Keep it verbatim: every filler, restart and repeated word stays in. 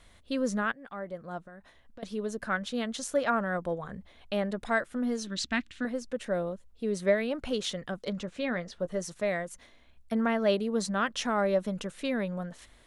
He was not an ardent lover, but he was a conscientiously honorable one, and apart from his respect for his betrothed, he was very impatient of interference with his affairs, and my lady was not chary of interfering when the